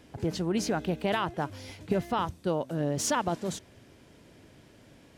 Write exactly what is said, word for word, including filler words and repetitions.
piacevolissima chiacchierata che ho fatto eh, sabato